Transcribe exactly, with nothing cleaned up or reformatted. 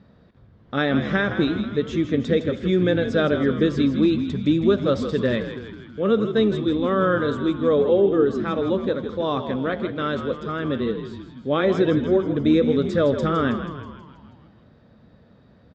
I am happy that you can take a few minutes out of your busy week to be with us today. One of the things we learn as we grow older is how to look at a clock and recognize what time it is. Why is it important to be able to tell time?